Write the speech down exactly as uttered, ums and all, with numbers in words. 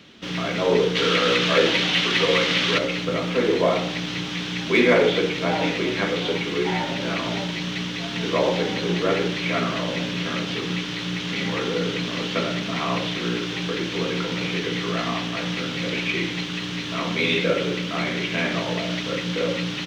I know that there are arguments for going in direction, but I'll tell you what, we've had a situation, I think we have a situation now developing that is rather general in terms of, I mean, where the, you know, the Senate and the House are pretty political initiatives around, my turn as chief. Now, Meany does it, I understand all that, but uh,